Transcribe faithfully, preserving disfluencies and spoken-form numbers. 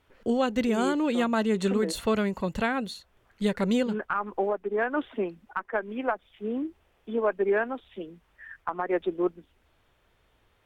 O Adriano isso, e a Maria de Lourdes foram encontrados? E a Camila? A, o Adriano, sim. A Camila, sim. E o Adriano, sim. A Maria de Lourdes